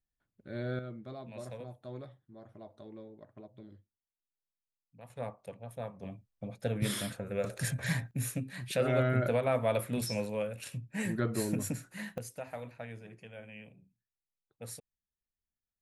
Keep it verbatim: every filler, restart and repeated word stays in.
أه بلعب، بعرف ألعب مسارات. طاولة، بعرف ألعب طاولة وبعرف ألعب دومينو. بعرف ألعب طر بعرف ألعب دومنة، أنا محترف جدا خلي بالك. مش عايز أقول لك كنت أه بلعب على فلوس وأنا بس صغير. بجد والله. أستحي أقول حاجة زي كده يعني. بس